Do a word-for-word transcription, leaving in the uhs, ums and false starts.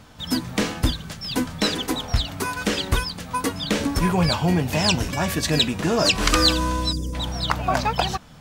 You're going to Home and Family. Life is going to be good.